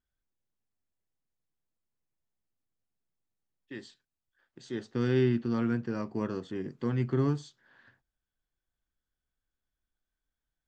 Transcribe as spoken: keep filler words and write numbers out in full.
Sí, es- sí, estoy totalmente de acuerdo, sí. Tony Cross.